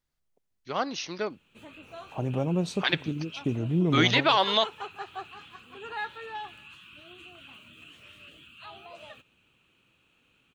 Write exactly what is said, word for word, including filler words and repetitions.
Yani şimdi Hani bana mesela hani çok ilginç geliyor. Bilmiyorum öyle bir adam. anlat